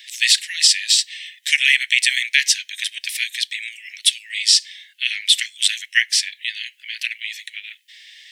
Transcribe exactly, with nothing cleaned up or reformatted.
of this crisis, could Labour be doing better? Because would the focus be more on the Tories' um, struggles over Brexit? You know, I mean, I don't know what you think about that.